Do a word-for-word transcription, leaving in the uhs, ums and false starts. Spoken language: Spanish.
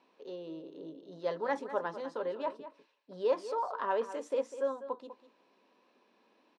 y, y algunas informaciones sobre el viaje. Y eso a veces es un poquito